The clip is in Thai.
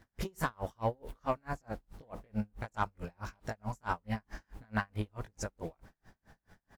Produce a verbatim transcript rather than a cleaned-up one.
พี่สาวเขาเขาน่าจะตรวจเป็นประจำอยู่แล้วค่ะแต่น้องสาวเนี่ยนานๆทีเขาถึงจะตรวจ